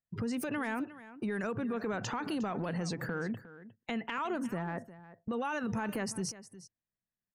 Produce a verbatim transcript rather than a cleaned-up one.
pussyfooting around. You're an open book about talking about what has occurred. And out of that, a lot of the podcast this